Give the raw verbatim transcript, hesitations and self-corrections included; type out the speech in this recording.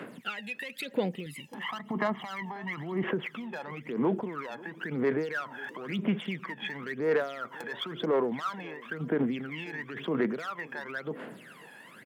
Adică ce concluzii? S-ar putea să aibă nevoie să schimbe anumite lucruri, atât în vederea politicii, cât și în vederea resurselor umane. Sunt învinuiri destul de grave care le aduc